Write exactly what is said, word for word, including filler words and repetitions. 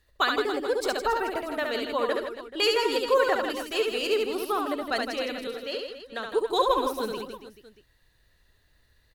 పండుగలకు చెప్పా పెట్టకుండా వెళ్ళిపోవడం లేదా ఎక్కువ డబ్బులిస్తే వేరే భూస్వాములకు పనిచేయడం చూస్తే నాకు కోపం వస్తుంది.